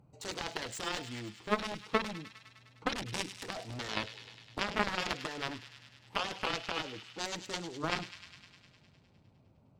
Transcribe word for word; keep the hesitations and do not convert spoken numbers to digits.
Take out that side view, pretty, pretty, pretty deep cut in there. Bumper rod denim, five five five expansion, one